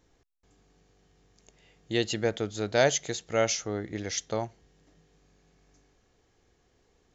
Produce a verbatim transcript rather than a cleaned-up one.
я тебя тут задачки спрашиваю или что